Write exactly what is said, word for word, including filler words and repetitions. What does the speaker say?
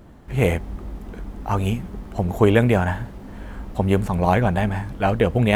พี่เอกเอางี้ผมคุยเรื่องเดียวนะผมยืมสองร้อยก่อนได้ไหมแล้วเดี๋ยวพรุ่งนี้